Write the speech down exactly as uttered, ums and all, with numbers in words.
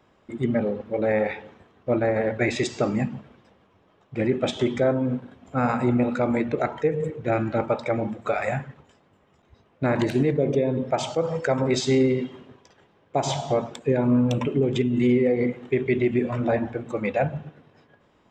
email oleh oleh by system ya. Jadi pastikan uh, email kamu itu aktif dan dapat kamu buka ya. Nah, di sini bagian password kamu isi password yang untuk login di P P D B online Pemko Medan.